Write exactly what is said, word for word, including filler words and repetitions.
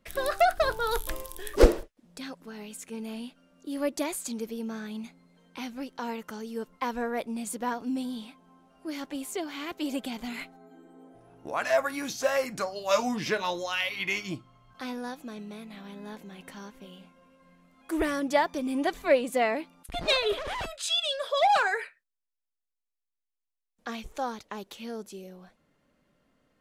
Don't worry, Skune. You are destined to be mine. Every article you have ever written is about me. We'll be so happy together. Whatever you say, delusional lady. I love my men how I love my coffee. Ground up and in the freezer. Skune, you cheating whore! I thought I killed you.